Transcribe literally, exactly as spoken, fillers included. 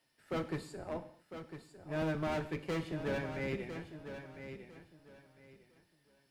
focus cell, focus cell. Now the modifications that I made in it.